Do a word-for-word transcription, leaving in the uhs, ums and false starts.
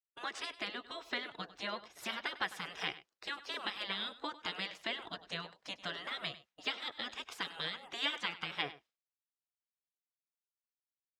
मुझे तेलुगु फिल्म उद्योग ज्यादा पसंद है क्योंकि महिलाओं को तमिल फिल्म उद्योग की तुलना में यहाँ अधिक सम्मान दिया जाता है।